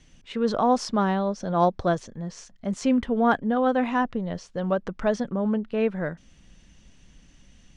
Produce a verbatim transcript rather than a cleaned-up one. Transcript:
She was all smiles and all pleasantness, and seemed to want no other happiness than what the present moment gave her.